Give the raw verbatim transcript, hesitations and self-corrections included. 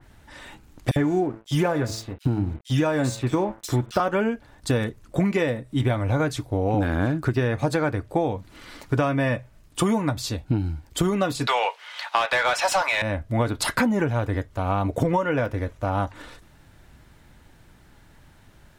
배우 이하연 씨, 음. 이하연 씨도 두 딸을 이제 공개 입양을 해가지고 네. 그게 화제가 됐고, 그 다음에 조용남 씨, 음. 조용남 씨도 아 내가 세상에 뭔가 좀 착한 일을 해야 되겠다, 뭐 공헌을 해야 되겠다.